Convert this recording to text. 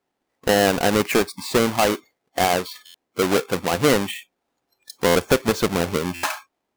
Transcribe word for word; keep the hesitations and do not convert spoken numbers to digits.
and I make sure it's the same height as the width of my hinge, or the thickness of my hinge,